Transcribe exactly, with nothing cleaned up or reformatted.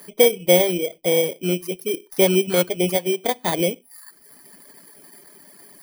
Essa ideia, é, no dia que, que a minha irmã também já veio pra cá, né?